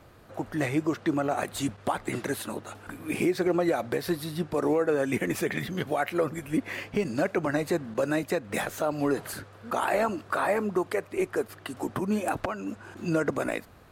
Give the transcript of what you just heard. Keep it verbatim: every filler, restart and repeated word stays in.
कुठल्याही गोष्टी मला अजिबात इंटरेस्ट नव्हता. हे सगळं माझी अभ्यासाची जी परवड झाली आणि सगळी जी मी वाट लावून घेतली हे नट बनायच्या बनायच्या ध्यासामुळेच. कायम कायम डोक्यात एकच की कुठूनही आपण नट बनायचं.